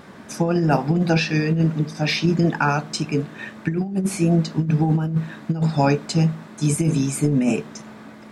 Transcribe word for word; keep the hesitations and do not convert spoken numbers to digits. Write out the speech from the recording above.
voller wunderschönen und verschiedenartigen Blumen sind und wo man noch heute diese Wiesen mäht.